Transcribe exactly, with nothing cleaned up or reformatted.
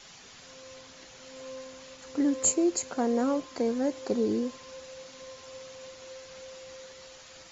включить канал тв три